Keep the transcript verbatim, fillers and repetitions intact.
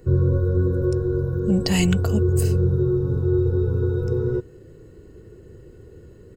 und deinen Kopf.